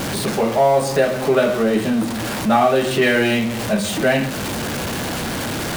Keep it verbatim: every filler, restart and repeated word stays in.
to support all STEP collaborations, knowledge sharing, and strength